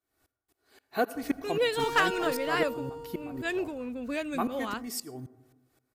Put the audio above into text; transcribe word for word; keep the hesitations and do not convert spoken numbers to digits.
Herzlich willkommen zum Teilcast-Reihe von Markier Manitoba. Markier hat die Mission,